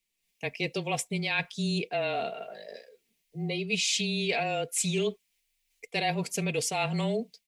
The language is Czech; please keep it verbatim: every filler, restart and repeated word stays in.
tak je to vlastně nějaký uh, nejvyšší uh, cíl, kterého chceme dosáhnout.